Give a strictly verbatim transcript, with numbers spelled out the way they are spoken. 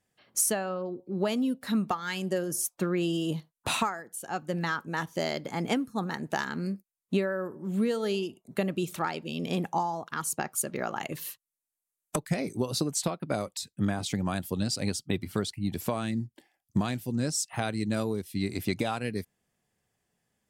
So when you combine those three parts of the MAP method and implement them, you're really going to be thriving in all aspects of your life. Okay. Well, so let's talk about mastering mindfulness. I guess maybe first, can you define mindfulness? How do you know if you if you got it? If